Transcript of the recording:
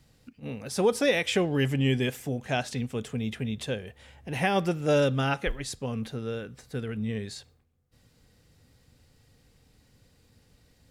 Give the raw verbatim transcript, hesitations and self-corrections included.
Mm. So what's the actual revenue they're forecasting for twenty twenty-two, and how did the market respond to the to the news?